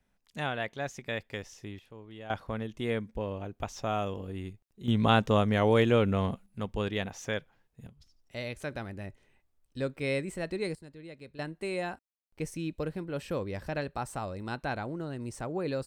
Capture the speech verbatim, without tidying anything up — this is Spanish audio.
No, la clásica es que si yo viajo en el tiempo, al pasado y, y mato a mi abuelo, no, no podría nacer, digamos. Eh, exactamente. Lo que dice la teoría, que es una teoría que plantea que si, por ejemplo, yo viajara al pasado y matara a uno de mis abuelos,